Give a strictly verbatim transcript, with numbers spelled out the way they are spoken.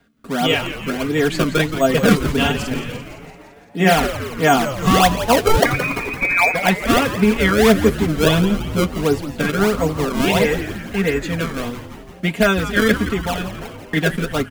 gravity, yeah. gravity or something. Like, yeah, yeah. Um, although I thought the Area fifty-one book was better overall. It is, it is, you know, because Area fifty-one, you definitely like